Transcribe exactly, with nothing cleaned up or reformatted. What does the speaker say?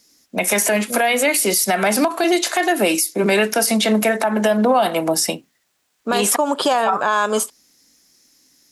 Na questão de procurar exercício, né? Mas uma coisa de cada vez. Primeiro eu tô sentindo que ele tá me dando ânimo, assim. Mas e como que é a menstruação?